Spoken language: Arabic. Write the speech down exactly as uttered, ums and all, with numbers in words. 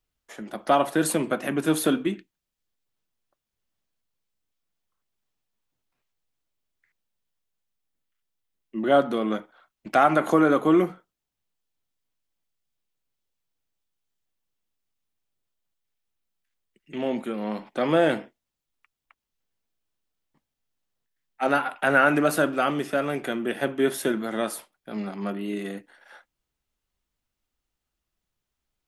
انت بتعرف ترسم؟ بتحب تفصل بيه؟ بجد والله؟ انت عندك كل ده كله؟ ممكن، اه، تمام. انا انا عندي مثلا ابن عمي فعلا كان بيحب يفصل بالرسم، كان لما بي